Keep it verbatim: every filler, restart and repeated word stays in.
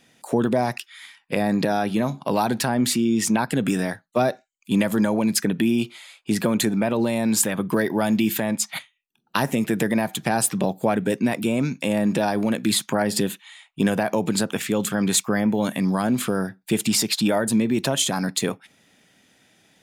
quarterback. And, uh, you know, a lot of times he's not going to be there, but you never know when it's going to be. He's going to the Meadowlands. They have a great run defense. I think that they're going to have to pass the ball quite a bit in that game. And uh, I wouldn't be surprised if, you know, that opens up the field for him to scramble and run for fifty, sixty yards and maybe a touchdown or two.